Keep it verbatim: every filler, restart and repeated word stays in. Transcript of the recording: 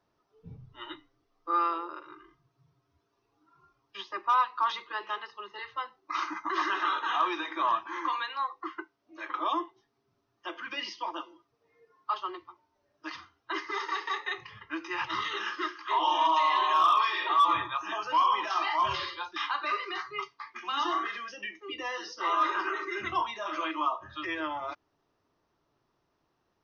Mmh. Euh... Je sais pas, quand j'ai plus internet sur le téléphone. Ah oui, d'accord. Comme maintenant. D'accord. Ta plus belle histoire d'amour? Ah, j'en ai pas. Le théâtre. Oh, ah oui, ah oui, merci. Oh, formidable. Merci. Ah bah oui, merci. Wow. Mais vous êtes d'une finesse. Formidable, Jean-Edouard. Et euh...